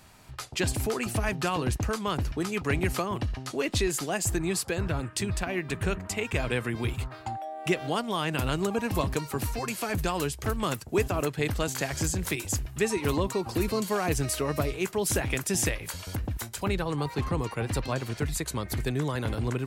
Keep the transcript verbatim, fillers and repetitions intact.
Just forty-five dollars per month when you bring your phone, which is less than you spend on Too Tired to Cook takeout every week. Get one line on unlimited welcome for forty-five dollars per month with AutoPay plus taxes and fees. Visit your local Cleveland Verizon store by April second to save. twenty dollars monthly promo credits applied over thirty-six months with a new line on unlimited